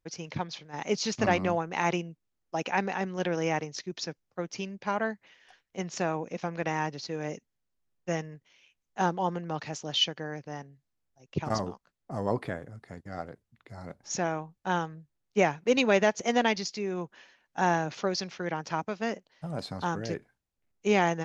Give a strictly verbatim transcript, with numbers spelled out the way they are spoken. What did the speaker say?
protein comes from that. It's just that mm-hmm. I know I'm adding, like I'm I'm literally adding scoops of protein powder, and so if I'm going to add to it, then um, almond milk has less sugar than like cow's oh. milk. Oh, okay, okay, got it, got it. So, um, yeah. Anyway, that's and then I just do uh, frozen fruit on top of it. Oh, that sounds um, great. To, yeah, and then